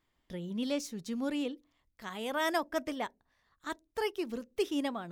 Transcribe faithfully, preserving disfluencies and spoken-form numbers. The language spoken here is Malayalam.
ട്രെയിനിലെ ശുചിമുറിയിൽ കയറാനൊക്കത്തില്ല, അത്രയ്ക്ക് വൃത്തിഹീനമാണ്.